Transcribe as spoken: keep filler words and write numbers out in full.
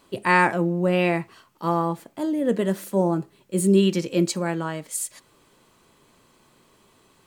we are aware of a little bit of fun is needed into our lives.